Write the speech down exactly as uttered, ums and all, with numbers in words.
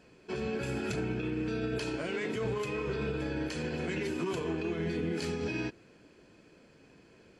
and make your world, make it go away.